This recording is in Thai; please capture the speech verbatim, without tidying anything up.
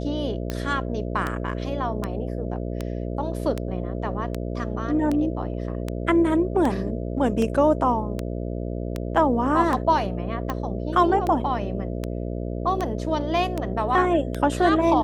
ที่คาบในปากอะให้เราไหมนี่คือแบบต้องฝึกเลยนะแต่ว่าทางบ้านไม่ได้ปล่อยค่ะอันนั้นเหมือนเหมือนบีเกิลตองแต่ว่าเขาปล่อยไหมอะแต่ของพี่เขาไม่ปล่อยเหมือนโอ้เหมือนชวนเล่นเหมือนแบบว่าใช่เขาชวนเล่น